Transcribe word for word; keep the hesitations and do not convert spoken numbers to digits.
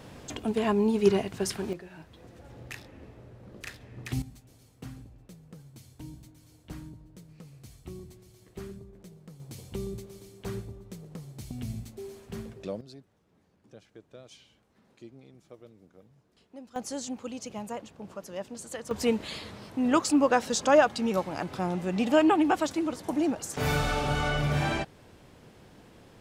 Und wir haben nie wieder etwas von ihr gehört. Glauben Sie, dass wir das gegen ihn verwenden können? Einem französischen Politiker einen Seitensprung vorzuwerfen, das ist, als ob Sie einen Luxemburger für Steueroptimierung anprangern würden. Die würden noch nicht mal verstehen, wo das Problem ist.